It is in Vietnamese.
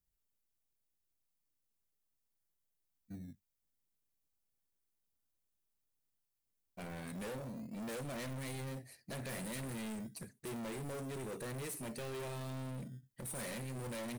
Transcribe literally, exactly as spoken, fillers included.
Ừm. À, nếu nếu mà em hay đang rảnh em thì chắc tìm mấy môn như của tennis mà chơi uh, cho khỏe, như môn này anh